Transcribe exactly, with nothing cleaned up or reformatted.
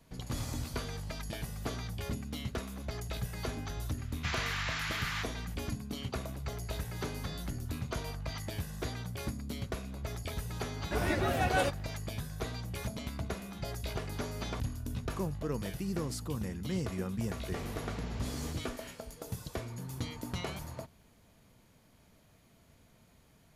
Comprometidos con el medio ambiente.